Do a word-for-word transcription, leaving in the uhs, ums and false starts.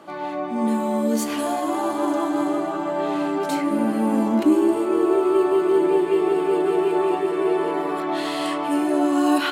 knows how to be. Your